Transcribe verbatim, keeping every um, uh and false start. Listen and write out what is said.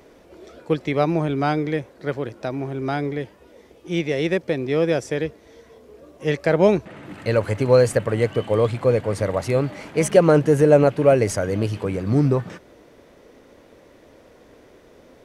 Cultivamos el mangle, reforestamos el mangle y de ahí dependió de hacer el carbón. El objetivo de este proyecto ecológico de conservación es que amantes de la naturaleza de México y el mundo